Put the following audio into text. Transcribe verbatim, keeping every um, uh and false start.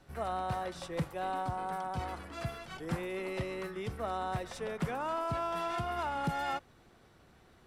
Vai chegar, ele vai chegar.